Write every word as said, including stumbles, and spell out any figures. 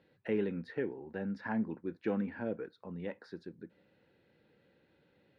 Ailing Tyrrell then tangled with Johnny Herbert on the exit of the